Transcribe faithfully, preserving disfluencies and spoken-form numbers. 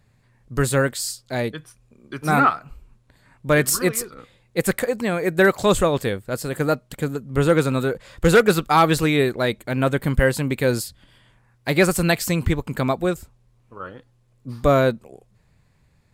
Berserk's like it's it's not, not. but it it's really it's isn't. it's a you know it, they're a close relative. That's because that because Berserk is another Berserk is obviously like another comparison because I guess that's the next thing people can come up with. Right. But